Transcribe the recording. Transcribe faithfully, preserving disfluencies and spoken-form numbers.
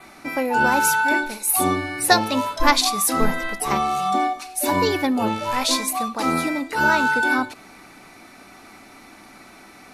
For your life's purpose. Something precious worth protecting. Something even more precious than what humankind could comprehend.